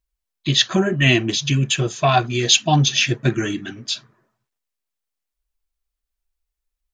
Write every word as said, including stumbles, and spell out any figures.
Its current name is due to a five-year sponsorship agreement.